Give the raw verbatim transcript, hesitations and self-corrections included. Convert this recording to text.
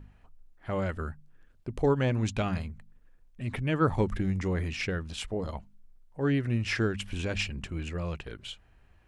However, the poor man was dying, and could never hope to enjoy his share of the spoil, or even ensure its possession to his relatives.